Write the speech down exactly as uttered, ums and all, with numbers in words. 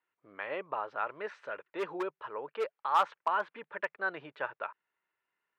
मैं बाजार में सड़ते हुए फलों के आसपास भी फटकना नहीं चाहता।